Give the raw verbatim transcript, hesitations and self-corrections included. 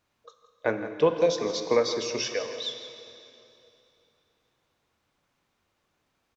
En totes les classes socials.